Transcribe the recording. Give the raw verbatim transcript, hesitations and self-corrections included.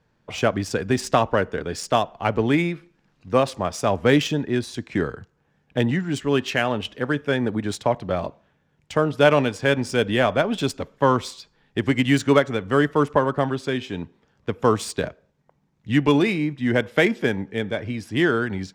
shall be saved. They stop right there. They stop, I believe, thus my salvation is secure. And you just really challenged everything that we just talked about, turns that on its head and said, yeah, that was just the first, if we could use, go back to that very first part of our conversation, the first step. You believed, you had faith in, in that he's here and he's